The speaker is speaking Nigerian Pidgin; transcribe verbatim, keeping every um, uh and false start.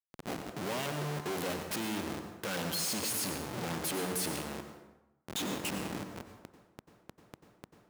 one over three times sixty na twenty.